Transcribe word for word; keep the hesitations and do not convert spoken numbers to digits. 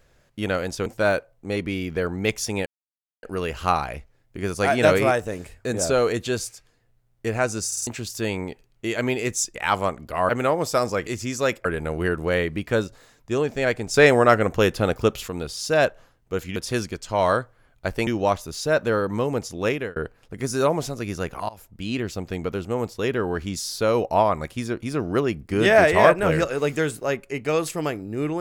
You know, and so that maybe they're mixing it really high because it's like, you I, know. That's what I think. And yeah. so it just, it has this interesting, I mean, it's avant-garde. I mean, it almost sounds like it's, he's like in a weird way because the only thing I can say, and we're not going to play a ton of clips from this set, but if you, it's his guitar, I think you watch the set, there are moments later, because it almost sounds like he's like off beat or something, but there's moments later where he's so on, like he's a he's a really good yeah, guitar yeah, player. Yeah, no, like there's like it goes from like noodling